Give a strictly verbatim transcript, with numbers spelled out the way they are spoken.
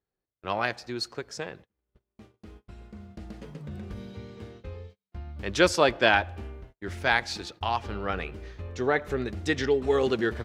And all I have to do is click send. And just like that, your fax is off and running, direct from the digital world of your computer.